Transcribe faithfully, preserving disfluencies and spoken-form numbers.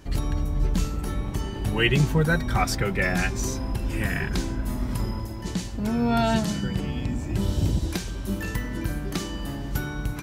Waiting for that Costco gas. Yeah. Wow. Crazy.